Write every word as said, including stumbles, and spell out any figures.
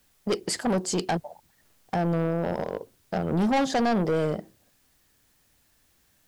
で、しかもうち、あの、あの、あの日本車なんで、